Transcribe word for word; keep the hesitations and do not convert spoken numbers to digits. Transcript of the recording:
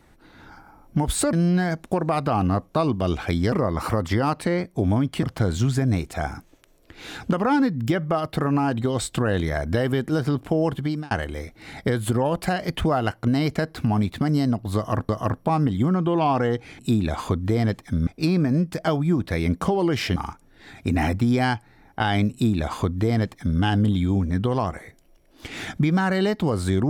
مبصر إن بقربعدان الطلبة الخيرة الخرجياتي وممكن تزوزنيتا. دبران تجبأ ترناديو أستراليا ديفيد ليتلبورت بمارلي ازروتا اتوالق نيتت موني ثمانية نقطة أربعة مليون دولار إلى خدينة إيمنت أو يوتا ين كواليشن إن هدية أين إلى خدينة أما مليون دولار. بمارلت وزيرو